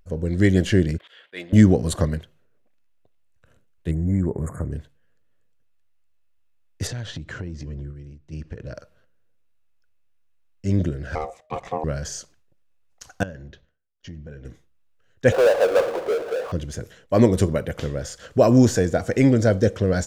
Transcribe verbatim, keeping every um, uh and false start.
But when really and truly, they knew what was coming. They knew what was coming. It's actually crazy when you really deep it that England have Declan Rice and Jude Bellingham. Declan Rice had nothing to do with it, one hundred percent. But I'm not going to talk about Declan Rice. What I will say is that for England to have Declan Rice